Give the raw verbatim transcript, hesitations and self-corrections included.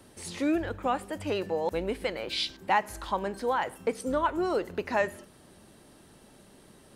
strewn across the table when we finish. That's common to us. It's not rude because